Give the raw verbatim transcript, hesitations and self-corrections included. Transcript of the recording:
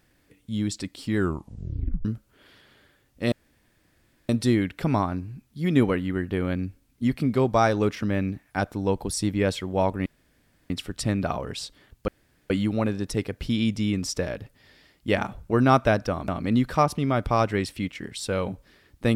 used to cure. And, and dude, come on. You knew what you were doing. You can go buy Lotrimin at the local C V S or Walgreens for ten dollars, but, but you wanted to take a P E D instead. Yeah, we're not that dumb. And you cost me my Padres future, so